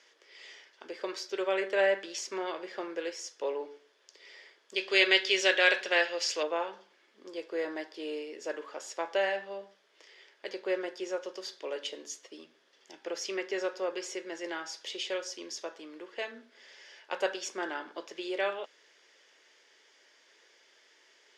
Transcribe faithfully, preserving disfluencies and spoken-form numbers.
abychom studovali tvé písmo, abychom byli spolu. Děkujeme ti za dar tvého slova, děkujeme ti za Ducha Svatého a děkujeme ti za toto společenství. A prosíme tě za to, aby si mezi nás přišel svým svatým duchem a ta písma nám otvíral.